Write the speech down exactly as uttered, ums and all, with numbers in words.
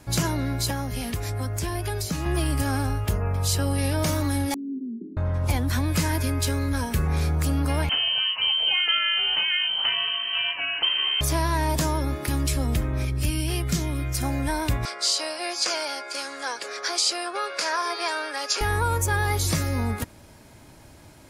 trong照片，我太感谢你的手语，我们俩脸庞太天真了，苹果太多感触，已不同了，世界变了，还是我改变了，就在树。